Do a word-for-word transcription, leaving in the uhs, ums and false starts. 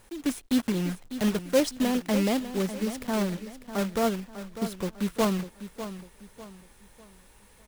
this evening, and the first man I met was this Callan, our brother, who spoke before me.